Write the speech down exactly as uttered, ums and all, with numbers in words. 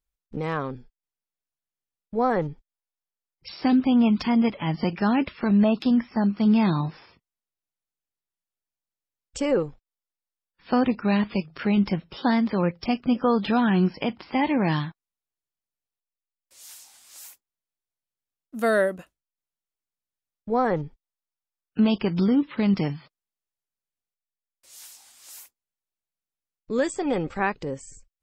Noun. one. Something intended as a guide for making something else. two. Photographic print of plans or technical drawings, et cetera. Verb. one. Make a blueprint of. Listen and practice.